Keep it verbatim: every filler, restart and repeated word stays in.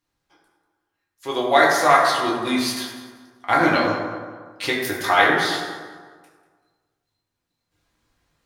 For the White Sox to at least, I don't know, kick the tires?